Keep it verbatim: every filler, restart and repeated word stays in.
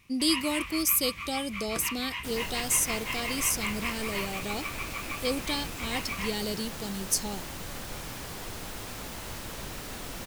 चण्डीगढको sector दसमा एउटा सरकारी सङ्ग्रहालय र एउटा आर्ट ग्यालरी पनि छ।